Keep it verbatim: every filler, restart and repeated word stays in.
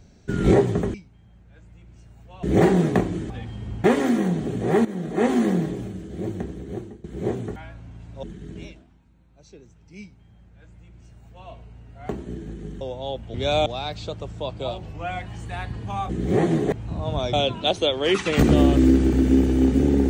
Shit is deep. That's deep as fuck. Right? Oh, all black. black. Shut the fuck up. All black, stack of pop. Oh my god, that's that racing song.